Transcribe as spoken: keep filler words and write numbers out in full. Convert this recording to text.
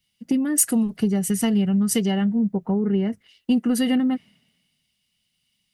últimas como que ya se salieron, no sé, ya eran como un poco aburridas. Incluso yo no me